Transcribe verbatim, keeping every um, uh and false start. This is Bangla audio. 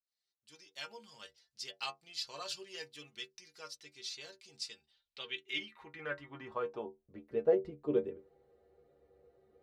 যদি এমন হয় যে আপনি সরাসরি একজন ব্যক্তির কাছ থেকে শেয়ার কিনছেন, তবে এই খুঁটিনাটিগুলি হয়তো বিক্রেতাই ঠিক করে দেবে।